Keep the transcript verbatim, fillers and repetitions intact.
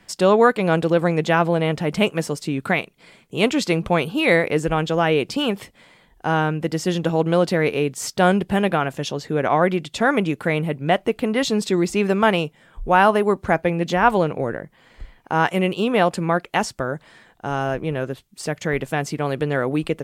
still working on delivering the Javelin anti-tank missiles to Ukraine. The interesting point here is that on July eighteenth, um, the decision to hold military aid stunned Pentagon officials who had already determined Ukraine had met the conditions to receive the money while they were prepping the Javelin order. Uh, in an email to Mark Esper, uh, you know, the Secretary of Defense, he'd only been there a week at the